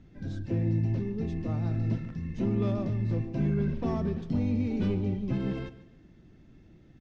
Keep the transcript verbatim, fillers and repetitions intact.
Stay foolish by, true love's a few and far between.